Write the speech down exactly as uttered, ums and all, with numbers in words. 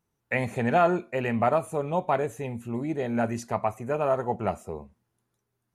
En general, el embarazo no parece influir en la discapacidad a largo plazo.